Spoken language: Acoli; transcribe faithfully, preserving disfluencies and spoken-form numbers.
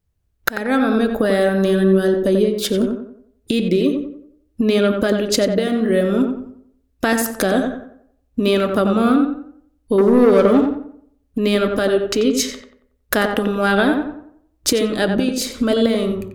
Karama me kwero nino nywal pa Yecu, Idi, nino pa lucaden remo, Paska, nino pa mon, Owuro, nino pa lutic, Kato mwaka, ceng abic maleng.